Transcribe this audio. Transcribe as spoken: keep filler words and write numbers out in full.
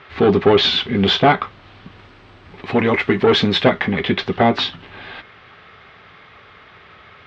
for the voice in the stack, for the Ultrabeat voice in the stack connected to the pads.